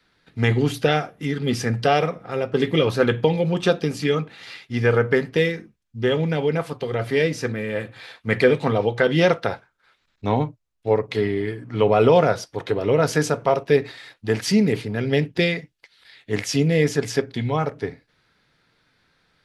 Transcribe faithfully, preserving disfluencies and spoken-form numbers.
Me gusta irme y sentar a la película, o sea, le pongo mucha atención y de repente veo una buena fotografía y se me, me quedo con la boca abierta, ¿no? Porque lo valoras, porque valoras esa parte del cine. Finalmente, el cine es el séptimo arte.